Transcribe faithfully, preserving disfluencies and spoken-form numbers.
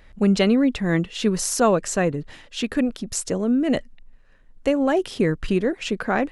When Jenny returned, she was so excited she couldn't keep still a minute. "They like here, Peter," she cried.